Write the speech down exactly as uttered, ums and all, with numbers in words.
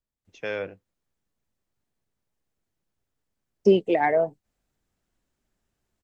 Chévere. Sí, claro.